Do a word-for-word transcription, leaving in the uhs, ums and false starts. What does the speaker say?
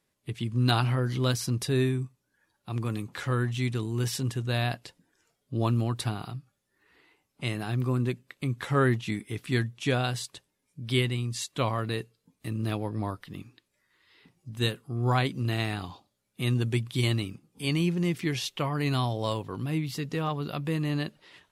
If you've not heard lesson two, I'm going to encourage you to listen to that one more time. And I'm going to encourage you, if you're just getting started in network marketing, that right now, in the beginning, and even if you're starting all over, maybe you say, Dale, I was, I've been in it,